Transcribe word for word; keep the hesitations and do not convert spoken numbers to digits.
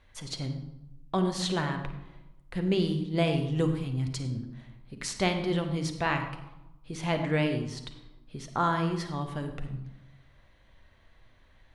said him. On a slab, Camille lay looking at him, extended on his back, his head raised, his eyes half open.